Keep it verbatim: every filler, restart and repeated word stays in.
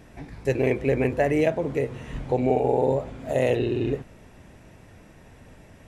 Se no implementaría porque como el